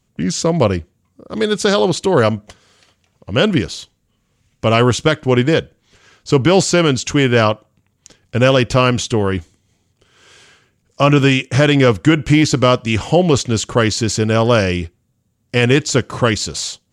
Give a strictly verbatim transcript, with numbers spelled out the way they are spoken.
He's somebody. I mean, it's a hell of a story. I'm, I'm envious, but I respect what he did. So Bill Simmons tweeted out an L A Times story under the heading of "Good Piece about the homelessness crisis in L A, and it's a crisis."